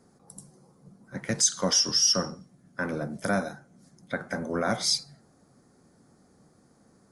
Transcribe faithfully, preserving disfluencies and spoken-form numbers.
Aquests cossos són, en l'entrada, rectangulars.